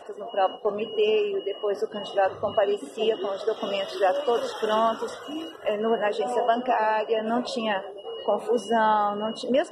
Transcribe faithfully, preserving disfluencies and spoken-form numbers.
no próprio comitê, e depois o candidato comparecia com os documentos já todos prontos, no, na agência bancária, não tinha confusão, não tinha, mesmo